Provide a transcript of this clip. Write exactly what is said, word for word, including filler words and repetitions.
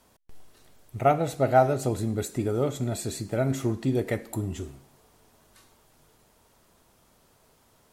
Rares vegades els investigadors necessitaran sortir d'aquest conjunt.